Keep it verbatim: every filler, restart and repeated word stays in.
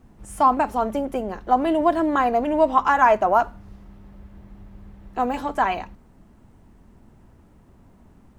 ซ้อมแบบซ้อมจริงๆอะเราไม่รู้ว่าทำไมนะไม่รู้ว่าเพราะอะไรแต่ว่าเราไม่เข้าใจอะ